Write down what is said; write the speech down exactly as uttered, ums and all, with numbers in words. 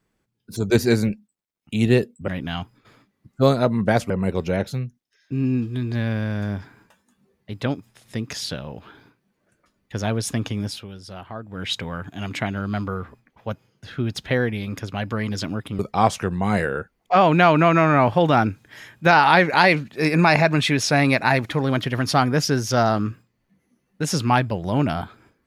So this isn't Eat It right now. The album Basketball by Michael Jackson? Mm, uh, I don't think so. Because I was thinking this was a Hardware Store, and I'm trying to remember what who it's parodying because my brain isn't working. With Oscar Mayer. Oh no no no no! Hold on. The I I in my head when she was saying it, I totally went to a different song. This is um, this is My Bologna.